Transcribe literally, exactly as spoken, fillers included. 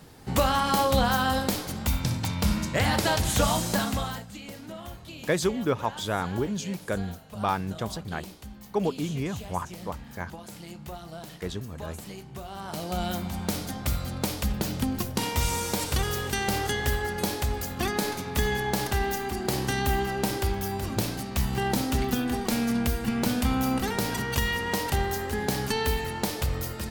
Cái Dũng được học giả Nguyễn Duy Cần bàn trong sách này có một ý nghĩa hoàn toàn khác. Cái Dũng ở đây